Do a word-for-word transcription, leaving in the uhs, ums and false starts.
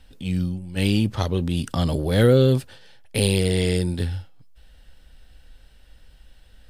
you may probably be unaware of. And